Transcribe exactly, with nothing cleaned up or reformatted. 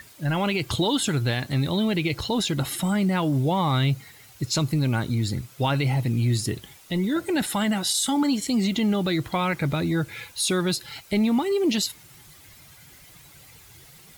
And I want to get closer to that. And the only way to get closer to find out why it's something they're not using, why they haven't used it. And you're going to find out so many things you didn't know about your product, about your service. And you might even just